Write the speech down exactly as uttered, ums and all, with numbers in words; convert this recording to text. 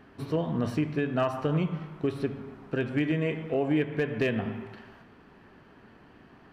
На сите настани кои се предвидени овие пет дена.